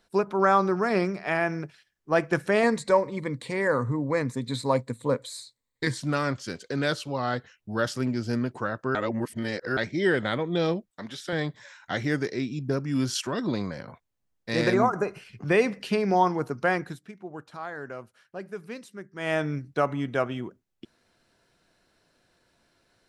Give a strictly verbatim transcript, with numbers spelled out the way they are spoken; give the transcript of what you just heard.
flip around the ring, and like the fans don't even care who wins. They just like the flips. It's nonsense. And that's why wrestling is in the crapper. I don't work from there. I hear, and I don't know, I'm just saying, I hear the A E W is struggling now. And yeah, they are. They they came on with a bang because people were tired of like the Vince McMahon W W E.